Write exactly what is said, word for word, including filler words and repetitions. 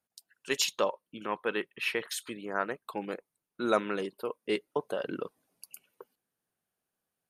Recitò in opere shakespeariane come "L'Amleto" e "Otello".